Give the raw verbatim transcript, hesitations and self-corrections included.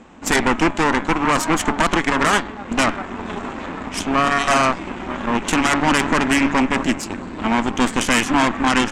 Ți-ai bătut recordul la slăți cu patru kilograme? Da. Și la uh, cel mai bun record din competiție. Am avut o sută șaizeci și nouă, acum are